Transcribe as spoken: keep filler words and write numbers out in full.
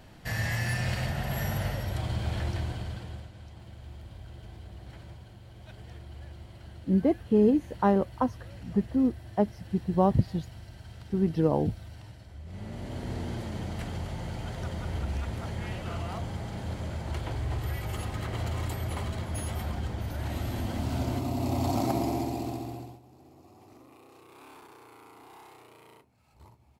In that case, I'll ask the two executive officers to withdraw.